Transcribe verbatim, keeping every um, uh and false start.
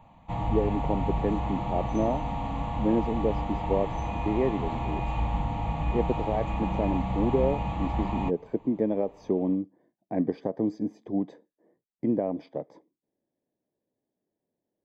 Ihren kompetenten Partner, wenn es um das Stichwort Beerdigung geht. Er betreibt mit seinem Bruder, inzwischen in der dritten Generation, ein Bestattungsinstitut in Darmstadt.